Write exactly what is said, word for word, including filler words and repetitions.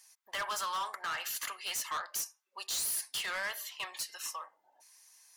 There was a long knife through his heart, which skewered him to the floor.